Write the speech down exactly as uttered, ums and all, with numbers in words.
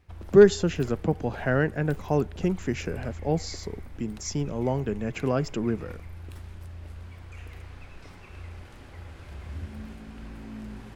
Birds such as the purple heron and the collared kingfisher have also been seen along the naturalized river.